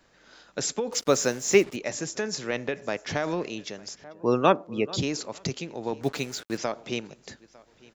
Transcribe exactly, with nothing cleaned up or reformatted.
A spokesperson said the assistance rendered by travel agents will not be a case of taking over bookings without payment.